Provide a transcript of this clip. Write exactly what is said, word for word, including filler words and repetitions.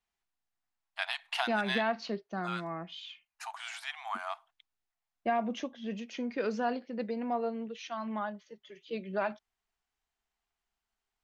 Yani hep Ya kendini gerçekten evet, var. çok üzücü değil mi o ya? Ya bu çok üzücü çünkü özellikle de benim alanımda şu an maalesef Türkiye güzel